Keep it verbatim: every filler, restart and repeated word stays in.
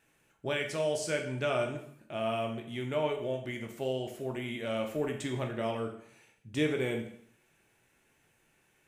When it's all said and done, um, you know it won't be the full forty, uh, forty-two hundred dollars dividend